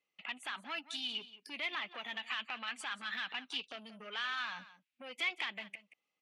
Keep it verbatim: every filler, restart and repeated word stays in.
พันสามร้อยกีบคือได้หลายกว่าธนาคารประมาณ สามถึงห้าพัน กีบต่อหนึ่งดอลลาร์โดยแจ้งการดัง